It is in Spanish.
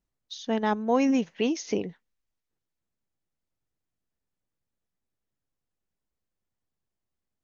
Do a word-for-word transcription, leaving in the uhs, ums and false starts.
Suena muy difícil.